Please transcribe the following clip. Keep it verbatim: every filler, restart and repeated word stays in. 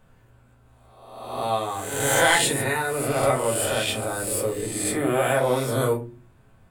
Uh, distraction, man. I'm not talking about distractions on this. So, I have one note.